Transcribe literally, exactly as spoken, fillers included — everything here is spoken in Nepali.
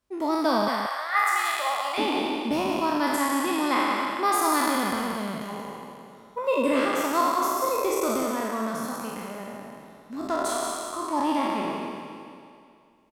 बन्द हुँदा पाँच मिनेट अघि नै ब्याङ्क कर्मचारीले मलाई हातमा समातेर बात गर्न थाले। उनले ग्राहकसँग कसरी त्यस्तो व्यवहार गर्न सकेका होलान्? म त छक्क परिरहेँ।